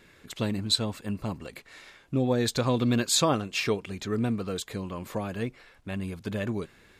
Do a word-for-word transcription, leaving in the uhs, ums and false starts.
explain himself in public. Norway is to hold a minute's silence shortly to remember those killed on Friday. Many of the dead were